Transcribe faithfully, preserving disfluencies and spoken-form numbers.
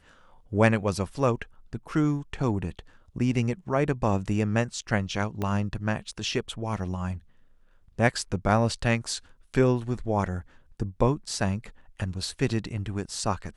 When it was afloat, the crew towed it, leading it right above the immense trench outlined to match the ship's waterline. Next, the ballast tanks filled with water, the boat sank and was fitted into its socket.